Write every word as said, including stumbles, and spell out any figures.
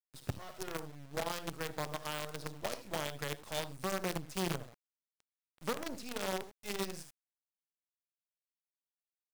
most popular wine grape on the island is a white wine grape called Vermentino. Vermentino is